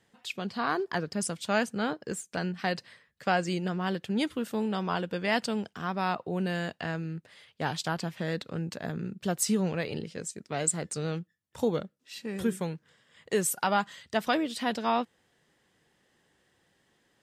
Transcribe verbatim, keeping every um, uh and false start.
spontan, also Test of Choice, ne, ist dann halt quasi normale Turnierprüfung, normale Bewertung, aber ohne ähm, ja Starterfeld und ähm, Platzierung oder ähnliches, weil es halt so eine Probeprüfung ist. Aber da freue ich mich total drauf.